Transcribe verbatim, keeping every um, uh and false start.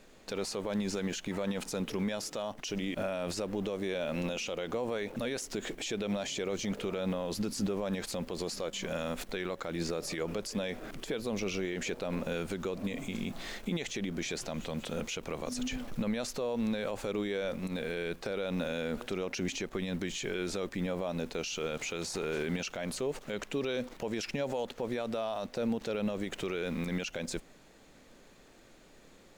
Interesowani zamieszkiwaniem w centrum miasta, czyli w zabudowie szeregowej. No jest tych siedemnaście rodzin, które no zdecydowanie chcą pozostać w tej lokalizacji obecnej. Twierdzą, że żyje im się tam wygodnie i, i nie chcieliby się stamtąd przeprowadzać. No miasto oferuje teren, który oczywiście powinien być zaopiniowany też przez mieszkańców, który powierzchniowo odpowiada temu terenowi, który mieszkańcy